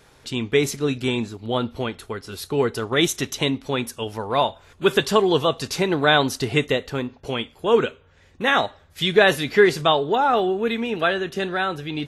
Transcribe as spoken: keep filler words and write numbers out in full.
team basically gains one point towards the score. It's a race to ten points overall, with a total of up to ten rounds to hit that ten point quota. Now, if you guys are curious about, wow, what do you mean? Why are there ten rounds if you need